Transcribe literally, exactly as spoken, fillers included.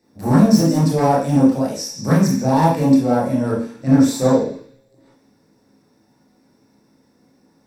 brings it into our inner place, brings it back into our inner, inner soul.